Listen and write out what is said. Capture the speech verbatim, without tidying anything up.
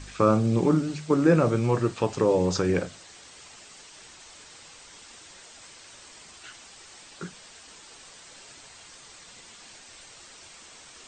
فنقول كلنا بنمر بفترة سيئة.